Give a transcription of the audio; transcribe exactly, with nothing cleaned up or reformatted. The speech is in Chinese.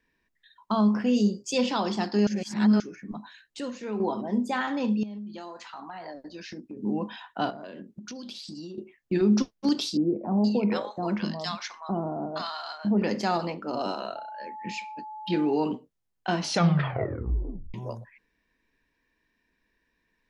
哦，可以介绍一下多油水虾的属什么？就是我们家那边比较常卖的，就是比如呃猪蹄，比如猪猪蹄，然后或者叫什么呃，或者叫那个什么，比如呃香肠。